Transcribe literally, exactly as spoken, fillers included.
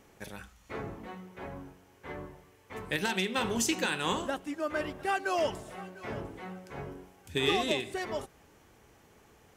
Es la misma música, ¿no? ¡Latinoamericanos! Sí. Todos hemos...